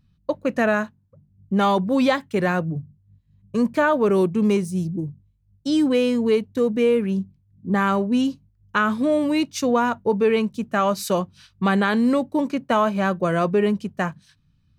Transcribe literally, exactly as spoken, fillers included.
o kwetara na ọ bụ ya kere agbụ nke a were odumezi Igbo iwe iwe toberi na wi ahụ nwi chụwa obere nkịta ọsọ mana nnukwu nkịta ọhịa gwara obere nkịta